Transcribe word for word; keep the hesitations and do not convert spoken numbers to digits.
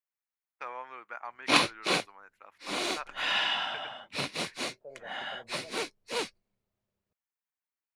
Tamamdır. Ben Amerika veriyorum o zaman etrafına.